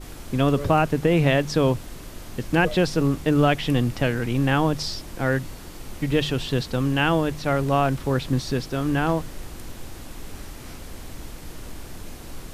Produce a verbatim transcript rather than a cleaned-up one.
you know, the plot that they had. So it's not just election integrity. Now it's our judicial system. Now it's our law enforcement system. Now